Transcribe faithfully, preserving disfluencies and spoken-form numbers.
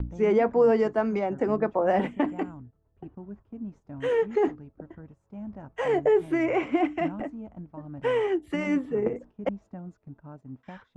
Si ella pudo, yo también tengo que poder. People with kidney stones usually prefer to stand up. Sí. Nausea and vomiting. Sí, sí. Kidney stones can cause infection.